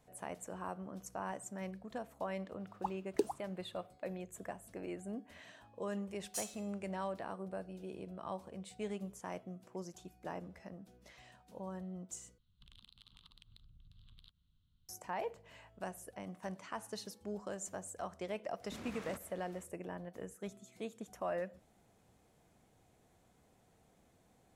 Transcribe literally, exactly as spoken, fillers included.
Zeit zu haben. Und zwar ist mein guter Freund und Kollege Christian Bischoff bei mir zu Gast gewesen. Und wir sprechen genau darüber, wie wir eben auch in schwierigen Zeiten positiv bleiben können. Und was ein fantastisches Buch ist, was auch direkt auf der Spiegel-Bestsellerliste gelandet ist. Richtig, richtig toll.